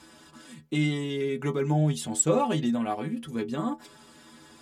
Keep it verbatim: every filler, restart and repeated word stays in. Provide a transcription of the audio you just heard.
Et globalement, il s'en sort, il est dans la rue, tout va bien.